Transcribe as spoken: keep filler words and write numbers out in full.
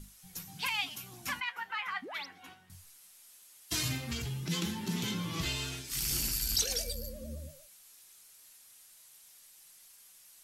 Kay, come back with my husband.